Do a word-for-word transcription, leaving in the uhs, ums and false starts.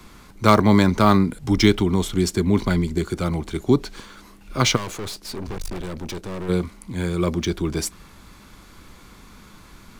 dar momentan bugetul nostru este mult mai mic decât anul trecut. Așa a fost împărțirea bugetară la bugetul de stat.